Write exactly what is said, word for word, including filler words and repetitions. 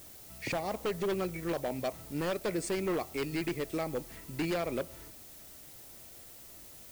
sharp എഡ്ജുകൾ നൽകിയിട്ടുള്ള bumper, നേർത്ത ഡിസൈനിലുള്ള L E D ഹെഡ്ലാമ്പും D R എല്ലും